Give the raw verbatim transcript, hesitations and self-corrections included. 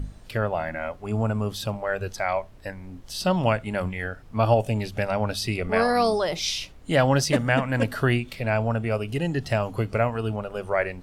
Carolina. We want to move somewhere that's out and somewhat, you know, near. My whole thing has been I want to see a mountain. Rural-ish. Yeah, I want to see a mountain and a creek, and I want to be able to get into town quick, but I don't really want to live right in